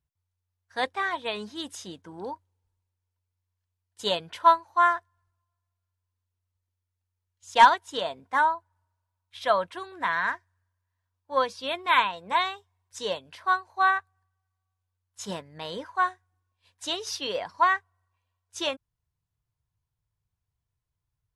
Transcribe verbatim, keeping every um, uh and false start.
和大人一起读。剪窗花。小剪刀，手中拿，我学奶奶剪窗花。剪梅花，剪雪花，剪